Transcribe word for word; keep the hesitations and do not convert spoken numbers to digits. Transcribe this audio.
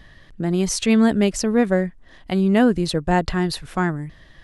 Many a streamlet makes a river, and you know these are bad times for farmers.